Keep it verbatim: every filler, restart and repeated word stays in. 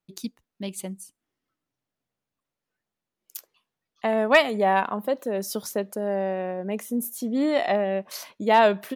équipe make sense? Euh, ouais, il y a en fait euh, sur cette euh, Make Sense T V, il euh, y a plus